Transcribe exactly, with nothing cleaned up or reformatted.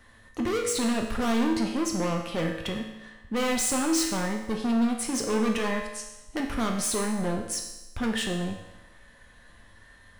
The beaks do not pry into his moral character. They are satisfied that he meets his overdrafts and promissory notes punctually.